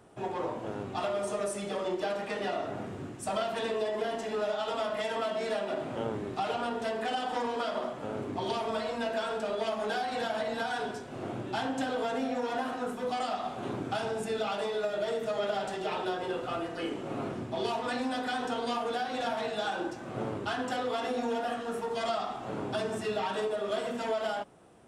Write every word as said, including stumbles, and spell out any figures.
mokoro ala man solo si jawni jata kenya sama fele nganyati wala ala ma kayna ma dirana ala man tankala ko mama allahumma innaka anta allah la ilaha illa ant anta al-ghani wa nahnu al-fuqara anzil alayna al-ghayth wa la taj'alna min al-qanitin allahumma innaka anta allah la ilaha illa ant anta al-ghani wa nahnu al-fuqara anzil alayna al-ghayth wa la